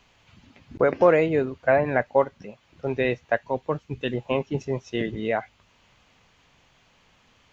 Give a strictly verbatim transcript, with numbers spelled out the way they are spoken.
Fue por ello educada en la corte, donde destacó por su inteligencia y sensibilidad.